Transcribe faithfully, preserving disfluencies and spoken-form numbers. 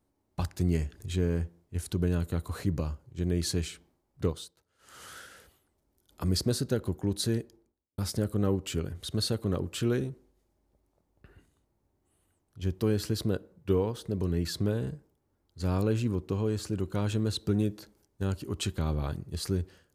patně, že je v tobě nějaká jako chyba, že nejseš dost. A my jsme se to jako kluci vlastně jako naučili. Jsme se jako naučili, že to, jestli jsme dost nebo nejsme, záleží od toho, jestli dokážeme splnit nějaké očekávání. Jestli